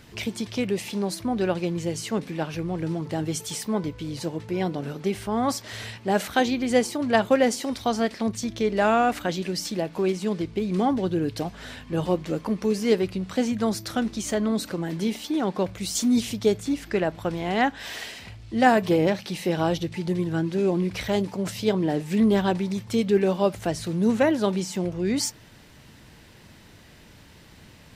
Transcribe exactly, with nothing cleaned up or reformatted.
Critiquer le financement de l'organisation et plus largement le manque d'investissement des pays européens dans leur défense. La fragilisation de la relation transatlantique est là, fragile aussi la cohésion des pays membres de l'OTAN. L'Europe doit composer avec une présidence Trump qui s'annonce comme un défi encore plus significatif que la première. La guerre qui fait rage depuis deux mille vingt-deux en Ukraine confirme la vulnérabilité de l'Europe face aux nouvelles ambitions russes.